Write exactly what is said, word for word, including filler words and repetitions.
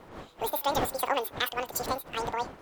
Who is this stranger who speaks of omens? Asked one of the chieftains, eyeing the boy.